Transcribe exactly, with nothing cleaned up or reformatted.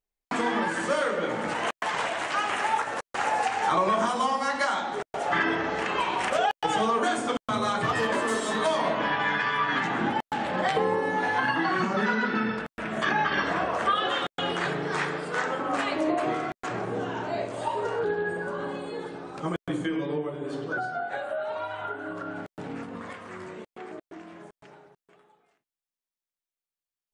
I don't know how long I got. But for the rest of my life, I'm going to serve the Lord. How many feel the Lord in this place?